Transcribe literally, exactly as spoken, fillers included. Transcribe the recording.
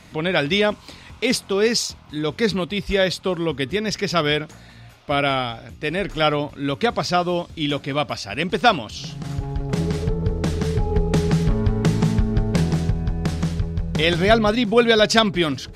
poner al día. Esto es lo que es noticia, esto es lo que tienes que saber para tener claro lo que ha pasado y lo que va a pasar. ¡Empezamos! El Real Madrid vuelve a la Champions.